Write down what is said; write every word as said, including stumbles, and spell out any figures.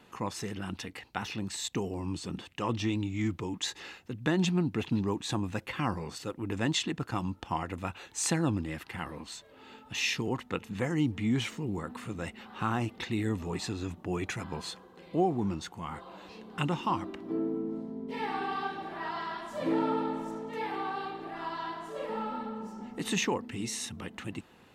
across the Atlantic, battling storms and dodging U-boats, that Benjamin Britten wrote some of the carols that would eventually become part of a ceremony of carols. A short but very beautiful work for the high, clear voices of boy trebles, or women's choir, and a harp. It's a short piece, about twenty